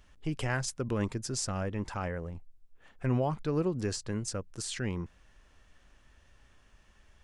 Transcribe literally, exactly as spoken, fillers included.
He cast the blankets aside entirely and walked a little distance up the stream.